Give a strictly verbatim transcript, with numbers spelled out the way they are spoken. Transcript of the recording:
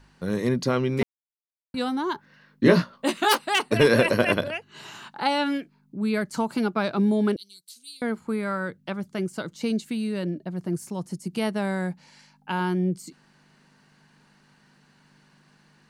Uh, anytime you need. You on that? Yeah. um, we are talking about a moment in your career where everything sort of changed for you and everything slotted together, and